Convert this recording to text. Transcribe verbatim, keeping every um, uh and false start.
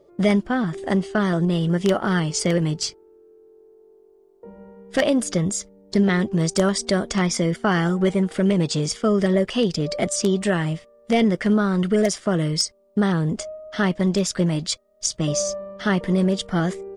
then path and file name of your I S O image. For instance, to mount M O S D O S.iso file within From Images folder located at C drive, then the command will as follows: mount hyphen disk image space hyphen image path